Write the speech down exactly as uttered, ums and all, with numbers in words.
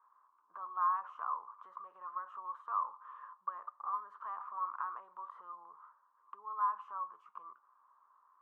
the live show, just make it a virtual show. But on this platform, I'm able to do a live show that you can